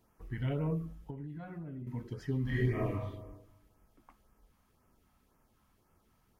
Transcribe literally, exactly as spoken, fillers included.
operaron, obligaron a la importación de ellos.